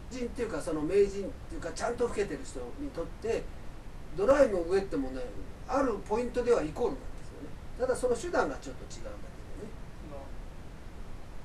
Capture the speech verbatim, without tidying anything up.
人っていうかその名人っていうかちゃんと老けてる人にとってドライの上ってもねあるポイントではイコールなんですよね。ただその手段がちょっと違うんだけどね。